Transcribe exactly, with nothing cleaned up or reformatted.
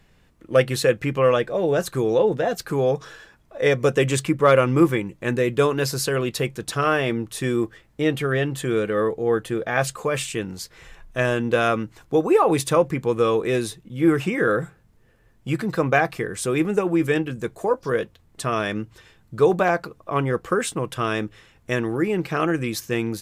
like you said, people are like, oh, that's cool, oh, that's cool, but they just keep right on moving, and they don't necessarily take the time to enter into it or, or to ask questions. And um, what we always tell people, though, is you're here, you can come back here. So even though we've ended the corporate time, go back on your personal time and re-encounter these things